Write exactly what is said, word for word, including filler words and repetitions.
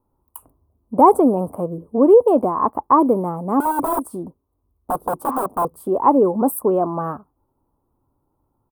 Dajin Yankari wuri ne da aka adana namun daji da ke jihar Bauchi, arewa maso yamma.